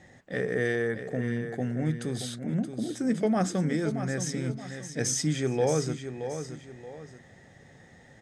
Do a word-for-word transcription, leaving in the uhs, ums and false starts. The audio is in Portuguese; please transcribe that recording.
eh, com com muitos com mu com muita informação mesmo, né, assim, é sigilosa.